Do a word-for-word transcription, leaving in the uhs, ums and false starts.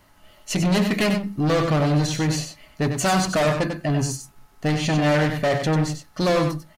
Significant local industries, the town's carpet and stationery factories, closed